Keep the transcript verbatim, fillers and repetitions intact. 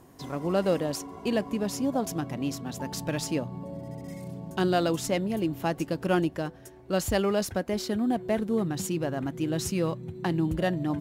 reguladores i l'activació dels mecanismes d'expressió. En la leucèmia limfàtica crònica, les cèl·lules pateixen una pèrdua massiva de metilació en un gran nombre